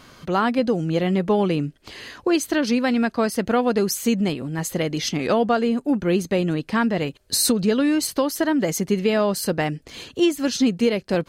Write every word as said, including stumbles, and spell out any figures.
blage do umjerene boli. U istraživanjima koje se provode u Sidneju, na središnjoj obali, u Brisbaneu i Canberri sudjeluju sto sedamdeset dvije osobe. Izvršni direktor